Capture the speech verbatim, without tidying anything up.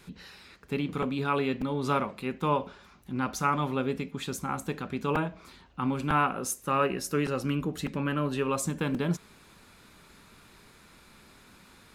který probíhal jednou za rok. Je to napsáno v Levitiku šestnácté kapitole a možná stojí za zmínku připomenout, že vlastně ten den